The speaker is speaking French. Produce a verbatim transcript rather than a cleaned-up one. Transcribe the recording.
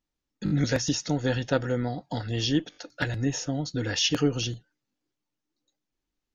Nous assistons véritablement en Égypte à la naissance de la chirurgie.